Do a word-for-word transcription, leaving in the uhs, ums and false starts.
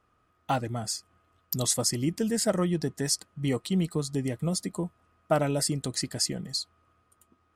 Además, nos facilita el desarrollo de test bioquímicos de diagnóstico para las intoxicaciones.